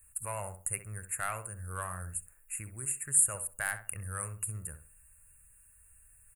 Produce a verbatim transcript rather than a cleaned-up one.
Dval, taking her child in her arms, she wished herself back in her own kingdom.